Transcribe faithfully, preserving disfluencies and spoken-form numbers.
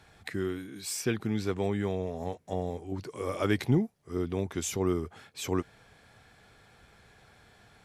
que celle que nous avons eue en, en, en, avec nous, euh, donc sur le, sur le